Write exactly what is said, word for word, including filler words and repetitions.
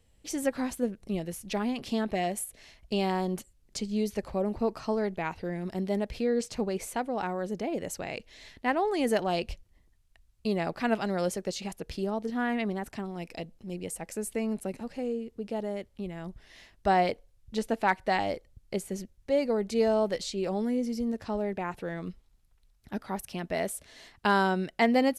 This is across the, you know, this giant campus and to use the quote unquote colored bathroom, and then appears to waste several hours a day this way. Not only is it like, you know, kind of unrealistic that she has to pee all the time. I mean, that's kind of like a, maybe a sexist thing. It's like, okay, we get it, you know, but just the fact that it's this big ordeal that she only is using the colored bathroom across campus. Um, and then it's